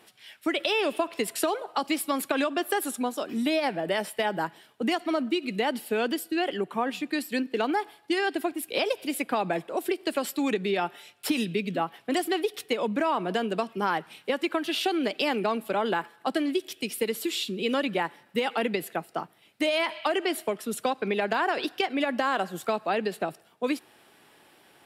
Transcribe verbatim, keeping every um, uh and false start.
For det er jo faktisk sånn at hvis man skal jobbe et sted, så skal man også leve det stedet. Og det at man har bygd ned fødestuer, lokalsykehus rundt i landet, det gjør at det faktisk er litt risikabelt å flytte fra store byer til bygda. Men det som er viktig og bra med denne debatten her, er at vi kanskje skjønner en gang for alle at den viktigste ressursen i Norge, det er arbeidskrafta. Det er arbeidsfolk som skaper milliardærer, og ikke milliardærer som skaper arbeidskraft. Og hvis